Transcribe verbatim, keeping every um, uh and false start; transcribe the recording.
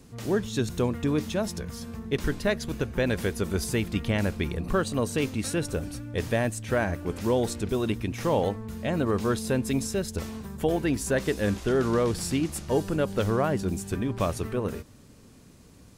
Words just don't do it justice. It protects with the benefits of the safety canopy and personal safety systems, advanced track with roll stability control, and the reverse sensing system. Folding second and third row seats open up the horizons to new possibilities.